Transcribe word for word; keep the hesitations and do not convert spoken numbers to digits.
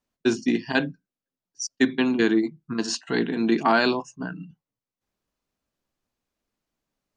is the head stipendiary magistrate in the Isle of Man.